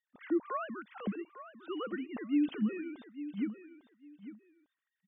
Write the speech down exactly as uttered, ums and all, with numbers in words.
True crime or comedy, celebrity interviews or news, you